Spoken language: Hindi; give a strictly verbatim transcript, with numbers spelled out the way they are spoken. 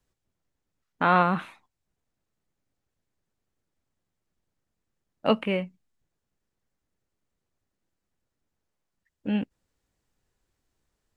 हाँ। ओके।